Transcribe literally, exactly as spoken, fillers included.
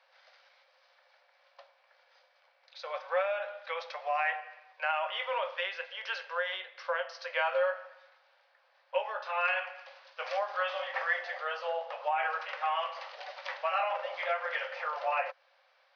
So with red, goes to white. Now, even with these, if you just breed prints together, over time, the more grizzle you breed to grizzle, the whiter it becomes. But I don't think you'd ever get a pure white.